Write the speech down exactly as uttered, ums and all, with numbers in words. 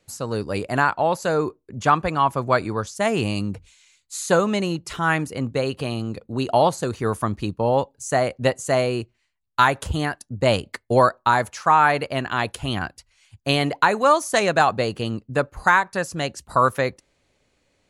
Absolutely. And I also, jumping off of what you were saying, so many times in baking, we also hear from people say that say, I can't bake, or I've tried and I can't. And I will say about baking, the practice makes perfect.